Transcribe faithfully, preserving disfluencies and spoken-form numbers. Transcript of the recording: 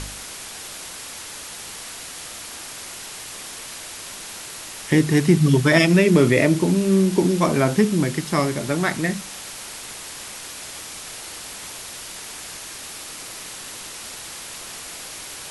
Thế thế thì hợp với em đấy, bởi vì em cũng cũng gọi là thích mấy cái trò cảm giác mạnh đấy.